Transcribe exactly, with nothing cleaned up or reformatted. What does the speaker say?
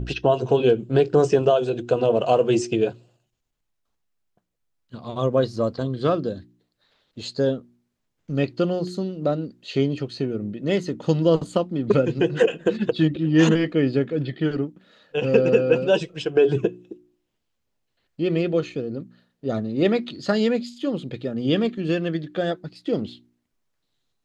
pişmanlık oluyor. McDonald's yerine daha güzel dükkanlar var. Arbayis gibi. Ya, Arbeits zaten güzel de. İşte McDonald's'ın ben şeyini çok seviyorum. Bir- Neyse konudan sapmayayım ben. Çünkü yemeğe kayacak. Acıkıyorum. Ben de Ee, acıkmışım belli. Yemeği boş verelim. Yani yemek sen yemek istiyor musun peki? Yani yemek üzerine bir dükkan yapmak istiyor musun?